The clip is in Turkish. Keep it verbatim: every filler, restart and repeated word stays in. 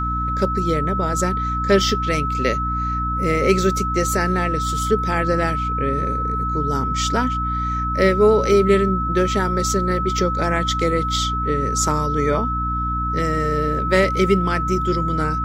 kapı yerine bazen karışık renkli, e, egzotik desenlerle süslü perdeler e, kullanmışlar. E, ve o evlerin döşenmesine birçok araç gereç e, sağlıyor. E, ve evin maddi durumuna